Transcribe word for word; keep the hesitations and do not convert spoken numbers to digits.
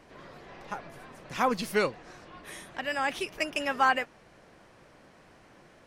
How, how would you feel? I don't know. I keep thinking about it.